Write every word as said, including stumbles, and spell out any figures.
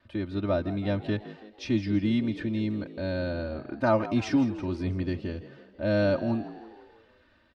توی اپیزود بعدی میگم که چه جوری میتونیم، در واقع ایشون توضیح میده که اون